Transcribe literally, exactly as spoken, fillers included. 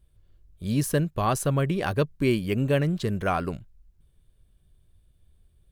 ஈசன் பாசமடி அகப்பேய் எங்ஙனஞ் சென்றாலும்